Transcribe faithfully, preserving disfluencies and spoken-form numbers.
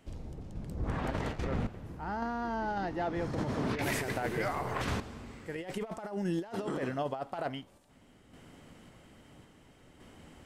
Ah, ya veo cómo funciona ese ataque. Creía que iba para un lado, pero no, va para mí.